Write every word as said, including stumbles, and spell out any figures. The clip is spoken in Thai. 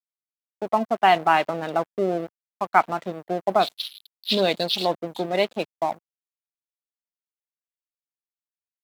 กูต้องสแตนด์บายตรงนั้นแล้วกูพอกลับมาถึงกูก็แบบเหนื่อยจนสลบจนกูไม่ได้เทคฟอร์ม